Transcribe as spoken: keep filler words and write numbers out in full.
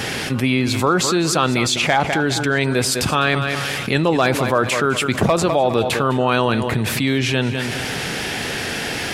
these verses, on these chapters during this time in the life of our church because of all the turmoil and confusion